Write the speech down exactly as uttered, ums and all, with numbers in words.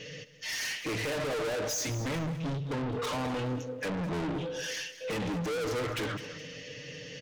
He had already seen many people coming and go, and the desert